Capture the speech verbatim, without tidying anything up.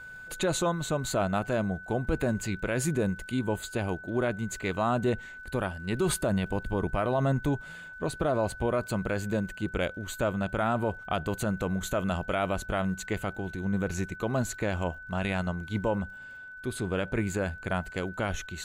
Časom som sa na tému kompetencií prezidentky vo vzťahu k úradníckej vláde, ktorá nedostane podporu parlamentu, rozprával s poradcom prezidentky pre ústavné právo a docentom ústavného práva z Právnickej fakulty Univerzity Komenského Marianom Gibom. Tu sú v repríze krátke ukážky z